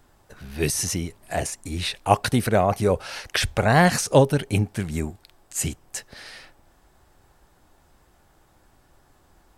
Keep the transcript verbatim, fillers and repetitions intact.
Wissen Sie, es ist Aktivradio, Gesprächs- oder Interviewzeit.